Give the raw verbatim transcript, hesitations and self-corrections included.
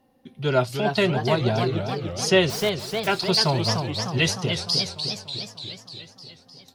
de la Fontaine Royale, seize quatre cent vingt Leicester.